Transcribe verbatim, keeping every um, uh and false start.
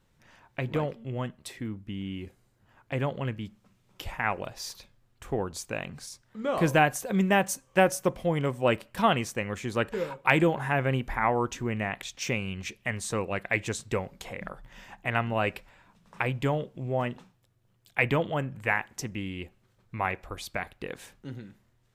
I don't like, want to be, I don't want to be calloused towards things. No. Because that's, I mean, that's, that's the point of like Connie's thing where she's like, yeah. I don't have any power to enact change. And so like, I just don't care. And I'm like, I don't want, I don't want that to be my perspective. Mm-hmm.